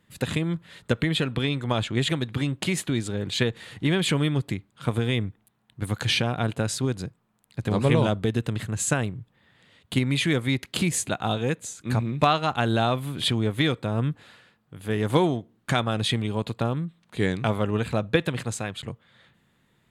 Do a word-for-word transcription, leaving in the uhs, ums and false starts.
נפתחים דפים של ברינג משהו, יש גם את ברינג קיס טו ישראל, שאם הם שומעים אותי, חברים, בבקשה אל תעשו את זה. אתם הולכים לא? לאבד את המכנסיים. כי אם מישהו יביא את קיס לארץ, mm-hmm. כפרה עליו שהוא יביא אותם, ויבואו כמה אנשים לראות אותם, כן. אבל הוא הולך לאבד את המכנסיים שלו.